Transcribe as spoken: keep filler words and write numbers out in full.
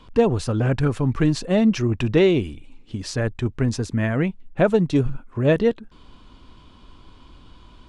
"There was a letter from Prince Andrew today," he said to Princess Mary. "Haven't you read it?"